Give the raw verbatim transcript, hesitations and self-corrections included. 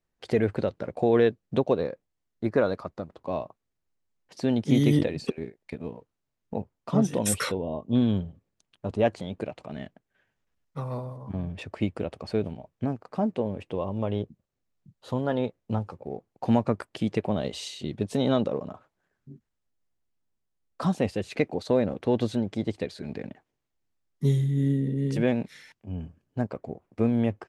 着てる服だったら、これどこで、いくらで買ったのとか、普通に聞いてきたりするけど、もう関東の人は、うん。あと家賃いくらとかね、うあん、食費いくらとかそういうのも、なんか関東の人はあんまり、そんなになんかこう、細かく聞いてこないし、別になんだろうな。関西の人たち結構そういうのを唐突に聞いてきたりするんだよね。あ、ええ、自分、うん、なんかこう、文脈